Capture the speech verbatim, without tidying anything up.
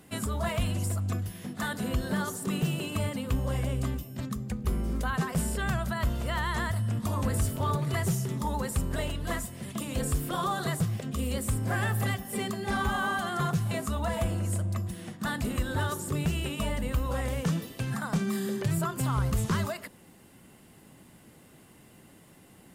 his ways, and he loves me anyway. But I serve a God who is faultless, who is blameless, he is flawless, he is perfect in all of his ways, and he loves me anyway. Huh. Sometimes I wake